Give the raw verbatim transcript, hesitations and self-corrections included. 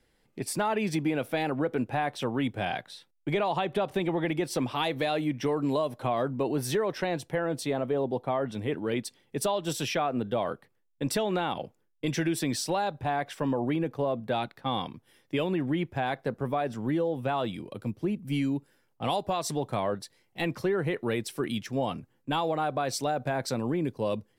It's not easy being a fan of ripping packs or repacks. We get all hyped up thinking we're going to get some high-value Jordan Love card, but with zero transparency on available cards and hit rates, it's all just a shot in the dark. Until now, introducing Slab Packs from Arena Club dot com, the only repack that provides real value, a complete view on all possible cards, and clear hit rates for each one. Now when I buy Slab Packs on Arena Club,